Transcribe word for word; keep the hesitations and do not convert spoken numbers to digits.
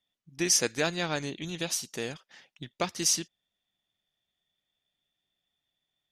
Dès sa dernière année universitaire, il participe